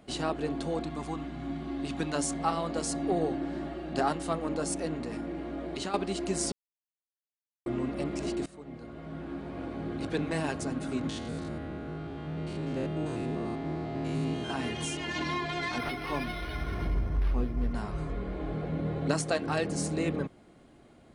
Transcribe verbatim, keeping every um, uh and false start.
Ich habe den Tod überwunden. Ich bin das A und das O, der Anfang und das Ende. Ich habe dich gesucht und nun endlich gefunden. Ich bin mehr als ein Friedensstift. Eins, also komm, folge mir nach. Lass dein altes Leben im